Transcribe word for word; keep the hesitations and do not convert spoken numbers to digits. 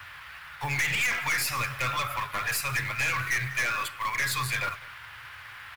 Convenía pues adaptar la fortaleza de manera urgente a los progresos de la